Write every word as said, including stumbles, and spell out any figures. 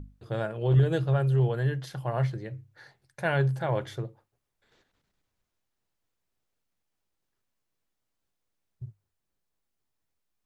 盒饭，我觉得那盒饭就是我能吃好长时间，看上去太好吃了。